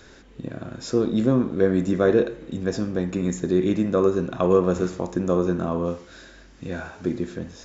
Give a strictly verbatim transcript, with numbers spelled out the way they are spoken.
ya so even when we divided investment banking yesterday eighteen dollars an hour versus fourteen dollars an hour ya big difference